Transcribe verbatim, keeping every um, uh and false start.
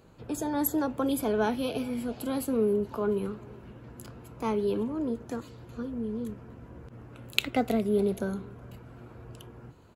Eso no es una pony salvaje, ese es otro, es un unicornio. Está bien bonito. Ay, miren. Acá atrás viene todo.